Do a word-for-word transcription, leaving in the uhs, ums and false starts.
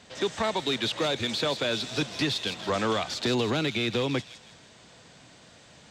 He'll probably describe himself as the distant runner-up. Still a renegade, though.